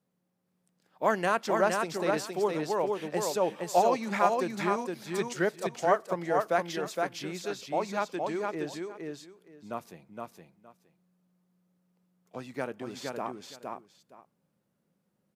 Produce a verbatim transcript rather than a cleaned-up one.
Our natural Our resting natural state resting is for the world. For the world. And, so and so all you have, all to, you do have to do to drift to apart drift from your affections for Jesus, Jesus, all you have to do, you have is, to do is nothing. Nothing. Nothing. All you got to do, is stop. Stop.